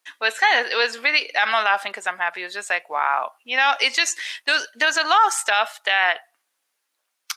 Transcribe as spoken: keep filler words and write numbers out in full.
Well, it's kind of, it was really, I'm not laughing because I'm happy. It was just like, wow. You know, it just, there was, there was a lot of stuff that